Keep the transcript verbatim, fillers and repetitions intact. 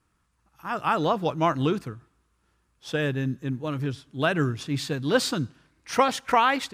I, I love what Martin Luther said in, in one of his letters. He said, listen, trust Christ